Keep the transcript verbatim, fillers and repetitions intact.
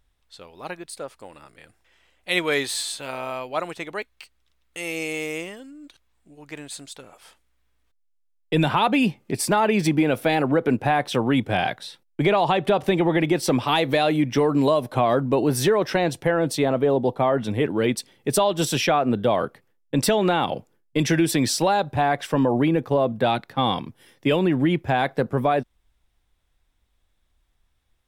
So a lot of good stuff going on, man. Anyways, uh, why don't we take a break and we'll get into some stuff. In the hobby, it's not easy being a fan of ripping packs or repacks. We get all hyped up thinking we're going to get some high-value Jordan Love card, but with zero transparency on available cards and hit rates, it's all just a shot in the dark. Until now, introducing slab packs from arena club dot com, the only repack that provides